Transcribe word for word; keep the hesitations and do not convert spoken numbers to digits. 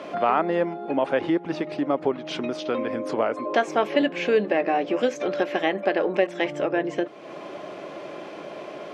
wahrnehmen, um auf erhebliche klimapolitische Missstände hinzuweisen. Das war Philipp Schönberger, Jurist und Referent bei der Umweltrechtsorganisation.